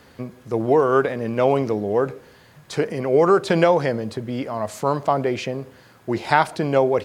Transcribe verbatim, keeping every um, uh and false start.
the Word and in knowing the Lord. To, in order to know Him and to be on a firm foundation, we have to know what